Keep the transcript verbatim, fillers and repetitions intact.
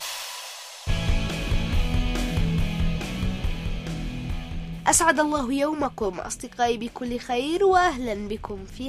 أسعد الله يومكم أصدقائي بكل خير، وأهلا بكم في